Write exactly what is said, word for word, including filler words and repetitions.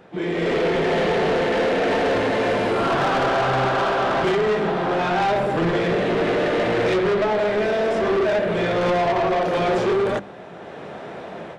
Everybody else will let me off, but you